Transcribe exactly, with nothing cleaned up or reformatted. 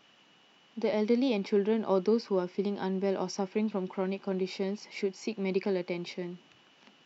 the elderly and children or those who are feeling unwell or suffering from chronic conditions should seek medical attention